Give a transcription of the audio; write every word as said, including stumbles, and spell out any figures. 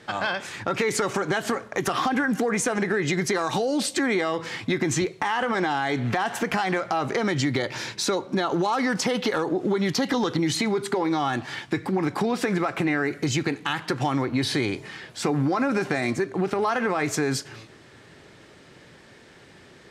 Oh. Okay, so for that's for, it's one hundred forty-seven degrees. You can see our whole studio. You can see Adam and I. That's the kind of, of image you get. So now, while you're taking, or when you take a look and you see what's going on, the, one of the coolest things about Canary is you can act upon what you see. So one of the things with a lot of devices,